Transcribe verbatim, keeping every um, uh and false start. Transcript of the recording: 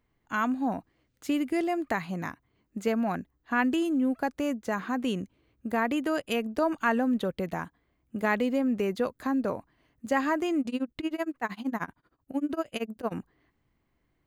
ᱟᱢ ᱦᱚᱸ ᱪᱤᱨᱜᱟᱹᱞ ᱮᱢ ᱛᱟᱦᱮᱸᱱᱟ ᱾ ᱡᱮᱢᱚᱱ ᱦᱟᱺᱰᱤ ᱧᱩ ᱠᱟᱛᱮ ᱡᱟᱦᱟᱸᱫᱤᱱ ᱜᱟᱹᱰᱤ ᱫᱚ ᱮᱠᱫᱚᱢ ᱟᱞᱚᱢ ᱡᱚᱴᱮᱫᱟ ᱾ ᱜᱟᱹᱰᱤ ᱨᱮᱢ ᱫᱮᱡᱚᱜ ᱠᱷᱟᱱ ᱫᱚ ᱡᱟᱦᱟᱸᱫᱤᱱ ᱰᱤᱭᱩᱴᱤ ᱨᱮᱢ ᱛᱟᱦᱮᱸᱱᱟ ᱩᱱᱫᱚ ᱮᱠᱫᱚᱢ